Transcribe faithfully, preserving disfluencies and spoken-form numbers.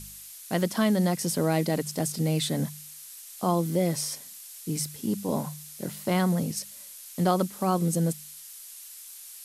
By the time the Nexus arrived at its destination, all this, these people, their families, and all the problems in the